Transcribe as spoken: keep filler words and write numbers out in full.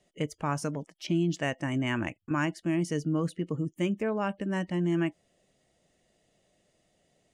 it's possible to change that dynamic. My experience is most people who think they're locked in that dynamic